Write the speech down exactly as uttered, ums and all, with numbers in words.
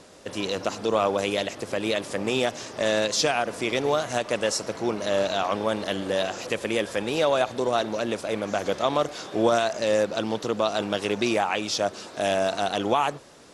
التي تحضرها وهي الاحتفالية الفنية شعر في غنوة، هكذا ستكون عنوان الاحتفالية الفنية، ويحضرها المؤلف أيمن بهجت قمر والمطربة المغربية عايشة الوعد.